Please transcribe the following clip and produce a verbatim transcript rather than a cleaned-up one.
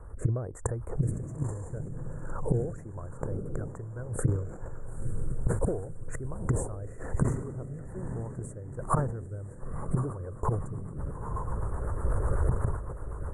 She might take Mister Cheeseacre, or she might take Captain Belfield, or she might decide that she would have nothing more to say to either of them in the way of courting.